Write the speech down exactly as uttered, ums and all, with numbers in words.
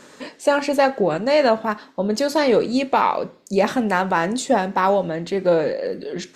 像是在国内的话，我们就算有医保，也很难完全把我们这个